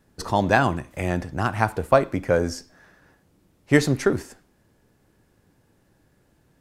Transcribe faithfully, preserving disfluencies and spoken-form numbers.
calm down and not have to fight, because here's some truth.